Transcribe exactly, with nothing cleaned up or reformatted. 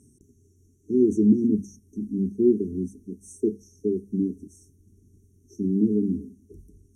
How has he managed to improve us at such short notice? She never knew.